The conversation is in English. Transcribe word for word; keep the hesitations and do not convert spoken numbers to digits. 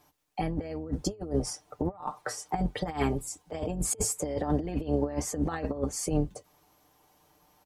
and there were dunes, rocks, and plants that insisted on living where survival seemed